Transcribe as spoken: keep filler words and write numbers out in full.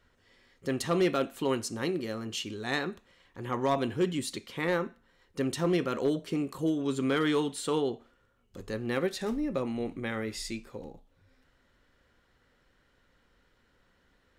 Them tell me about Florence Nightingale and she lamp, and how Robin Hood used to camp. Them tell me about old King Cole was a merry old soul, but them never tell me about Mary Seacole.